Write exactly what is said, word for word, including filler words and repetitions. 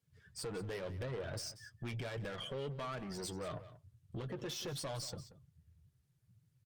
so that they obey us, we guide their whole bodies as well. Look at the ships also.